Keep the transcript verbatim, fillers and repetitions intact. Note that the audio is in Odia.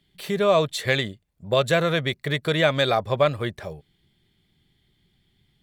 କ୍ଷୀର ଆଉ ଛେଳି ବଜାରରେ ବିକ୍ରି କରି ଆମେ ଲାଭବାନ୍ ହୋଇଥାଉ ।